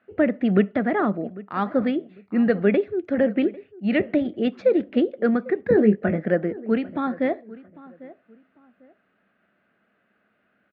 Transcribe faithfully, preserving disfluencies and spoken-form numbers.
படுத்தி விட்டவர் ஆவோம். ஆகவே இந்த விடயம் தொடர்பில் இரட்டை எச்சரிக்கை எமக்கு தேவைப்படுகிறது. குறிப்பாக